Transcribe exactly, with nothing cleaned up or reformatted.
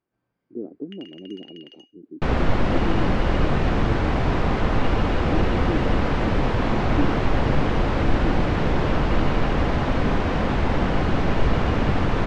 では、どんな学びがあるのかについて。